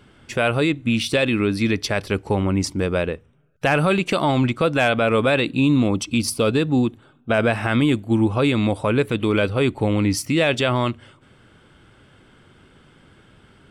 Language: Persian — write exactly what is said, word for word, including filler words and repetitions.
کشورهای بیشتری رو زیر چتر کمونیسم ببره. در حالی که آمریکا در برابر این موج ایستاده بود و به همه گروه‌های مخالف دولت‌های کمونیستی در جهان